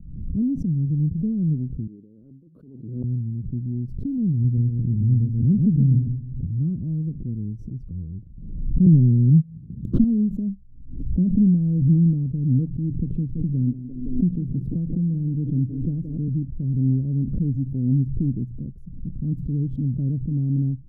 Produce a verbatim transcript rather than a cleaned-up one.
I'm Lisa Morgan, and today on The Weekly Reader, our book critic Marion Miller previews two new novels that remind us once again that not all that glitters is gold. Hi, Marion. Hi, Lisa. Anthony Marr's new novel, Mercury Pictures Presents, features the sparkling language and gasp-worthy plotting we all went crazy for in his previous books, a constellation of vital phenomena